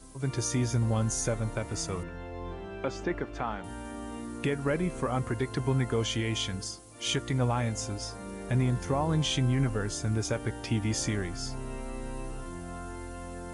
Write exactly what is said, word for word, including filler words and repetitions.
Into season one's seventh episode. A Stick of Time. Get ready for unpredictable negotiations, shifting alliances, and the enthralling Shin universe in this epic T V series.